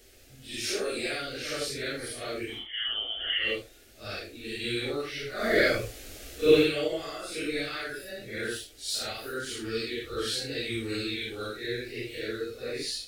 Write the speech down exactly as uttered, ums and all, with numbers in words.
Detroit, yeah, and the trusted members probably uh, New York, Chicago. Building in Omaha is going to be a higher thing. Mayor Souther's a really good person. They do really good work there to take care of the place.